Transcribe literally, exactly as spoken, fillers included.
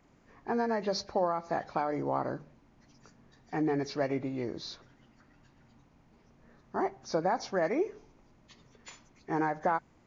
And then I just pour off that cloudy water, and then it's ready to use. All right, so that's ready. And I've got